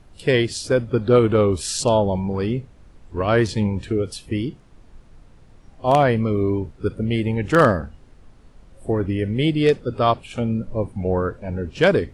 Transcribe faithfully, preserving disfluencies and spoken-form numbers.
"Okay," said the dodo solemnly, rising to its feet. "I move that the meeting adjourn for the immediate adoption of more energetic